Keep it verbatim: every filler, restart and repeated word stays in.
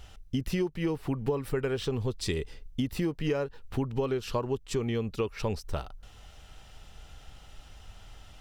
ইথিওপীয় football federation হচ্ছে ইথিওপিয়ার ফুটবলের সর্বোচ্চ নিয়ন্ত্রক সংস্থা।